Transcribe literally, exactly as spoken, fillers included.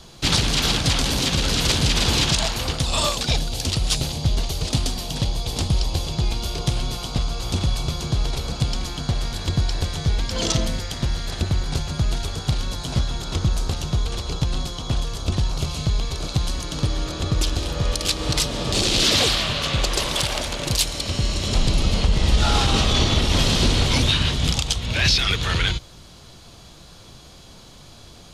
That sounded permanent.